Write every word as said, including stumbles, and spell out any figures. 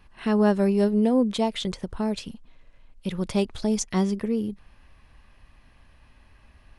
However, you have no objection to the party. It will take place as agreed.